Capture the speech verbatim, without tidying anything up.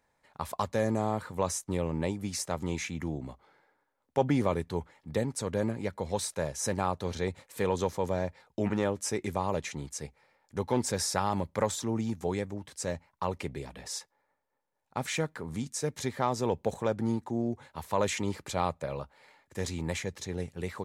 a v Aténách vlastnil nejvýstavnější dům. Pobývali tu den co den jako hosté senátoři, filozofové, umělci i válečníci, dokonce sám proslulý vojevůdce Alkybiades. Avšak více přicházelo pochlebníků a falešných přátel, kteří nešetřili lichotivě.